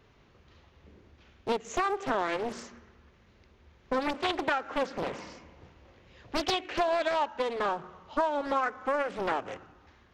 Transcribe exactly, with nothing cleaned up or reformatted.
Yet sometimes, when we think about Christmas, we get caught up in the Hallmark version of it.